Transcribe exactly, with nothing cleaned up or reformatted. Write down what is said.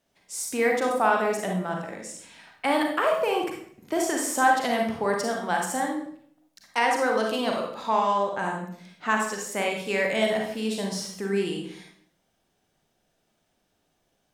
spiritual fathers and mothers. And I think this is such an important lesson as we're looking at what Paul um, has to say here in Ephesians three.